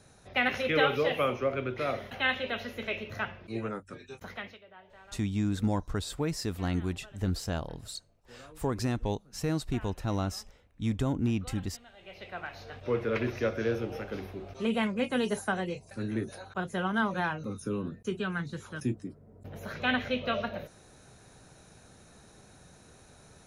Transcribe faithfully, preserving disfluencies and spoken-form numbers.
To use more persuasive language themselves. For example, salespeople tell us, you don't need to dis- ליגה אנגלית או ליגה ספרדית? אנגלית. ברצלונה או ריאל? ברצלונה. סיטי או מנצ'סטר? סיטי. השחקן הכי טוב בתפקיד.